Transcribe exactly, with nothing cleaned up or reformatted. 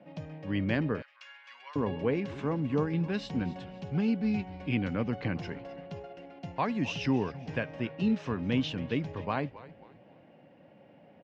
Remember, you're away from your investment, maybe in another country. Are you sure that the information they provide